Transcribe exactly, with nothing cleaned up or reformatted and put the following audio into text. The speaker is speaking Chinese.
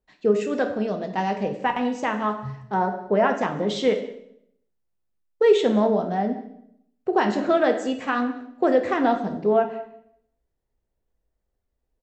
有书的朋友们，大家可以翻一下哈。呃，我要讲的是，为什么我们不管是喝了鸡汤，或者看了很多